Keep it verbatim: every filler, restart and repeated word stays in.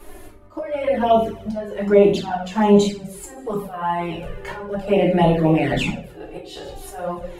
Coordinated Health does a great job trying to simplify complicated medical management for the patient. So